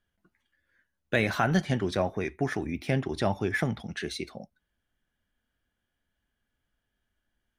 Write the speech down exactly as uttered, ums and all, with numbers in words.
北韩的天主教会不属于天主教会圣统制系统。